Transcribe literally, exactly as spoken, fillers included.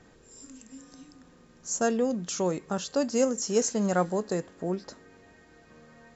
салют джой а что делать если не работает пульт